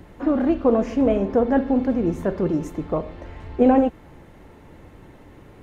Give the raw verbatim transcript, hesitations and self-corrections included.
un riconoscimento dal punto di vista turistico. In ogni